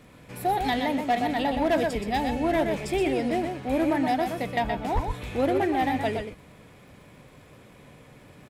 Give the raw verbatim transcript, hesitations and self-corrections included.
So நல்லா இந்த பாருங்கள் நல்லா ஊற வச்சுருங்க. ஊற வச்சு இது வந்து ஒரு மணி நேரம் செட் ஆகட்டும். ஒரு மணி நேரம் கழிச்சு